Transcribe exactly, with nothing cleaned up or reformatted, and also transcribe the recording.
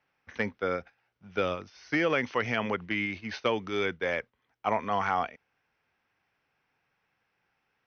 I think the the ceiling for him would be he's so good that I don't know how